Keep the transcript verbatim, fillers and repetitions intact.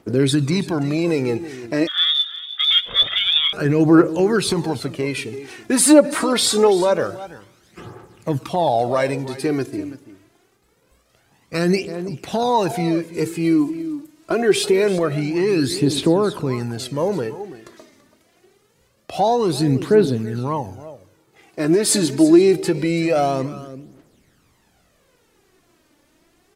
There's a deeper meaning and, and an over oversimplification. This is a personal letter of Paul writing to Timothy. And, and Paul, if you if you understand where he is historically in this moment, Paul is in prison in Rome. And this is believed to be um,